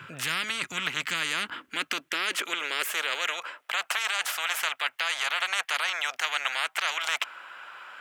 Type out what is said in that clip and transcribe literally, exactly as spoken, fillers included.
ಜಾಮಿ ಉಲ್ ಹಿಕಾಯ ಮತ್ತು ತಾಜ್ ಉಲ್ ಮಾಸಿರ್ ಅವರು ಪೃಥ್ವಿರಾಜ್ ಸೋಲಿಸಲ್ಪಟ್ಟ ಎರಡನೇ ತರೈನ್ ಯುದ್ಧವನ್ನು ಮಾತ್ರ ಉಲ್ಲೇಖ